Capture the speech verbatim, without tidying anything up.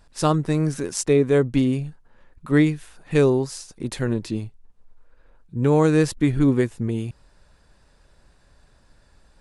Some things that stay there be grief, hills, eternity. Nor this behoveth me.